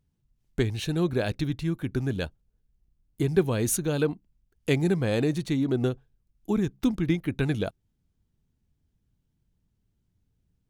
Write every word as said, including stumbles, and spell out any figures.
പെൻഷനോ ഗ്രാറ്റുവിറ്റിയോ കിട്ടുന്നില്ല, എന്റെ വയസ്സുകാലം എങ്ങനെ മാനേജ് ചെയ്യുമെന്ന് ഒരു എത്തും പിടീം കിട്ടണില്ല.